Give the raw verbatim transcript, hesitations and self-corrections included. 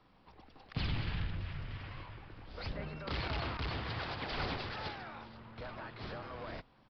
We're taking those. Get back, on the way.